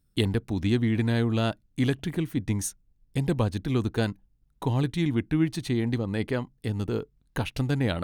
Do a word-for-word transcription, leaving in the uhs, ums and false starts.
എന്റെ പുതിയ വീടിനായുള്ള electrical fittings എന്റെ ബജറ്റിൽ ഒതുക്കാൻ ക്വാളിറ്റിയിൽ വിട്ടുവീഴ്ച ചെയ്യേണ്ടി വന്നേക്കാം എന്നത് കഷ്ടം തന്നെയാണ്.